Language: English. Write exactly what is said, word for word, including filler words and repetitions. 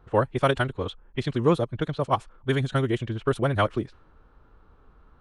Before he thought it time to close, he simply rose up and took himself off, leaving his congregation to disperse when and how it pleased.